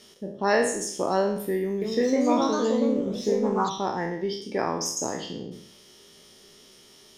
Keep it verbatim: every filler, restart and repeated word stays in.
Der Preis ist vor allem für junge Filmemacherinnen und Filmemacher eine wichtige Auszeichnung.